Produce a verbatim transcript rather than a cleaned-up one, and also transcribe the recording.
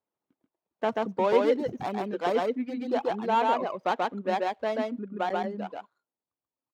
Das Gebäude ist eine dreiflügelige Anlage aus Wachs und Werkstein mit Walmdach.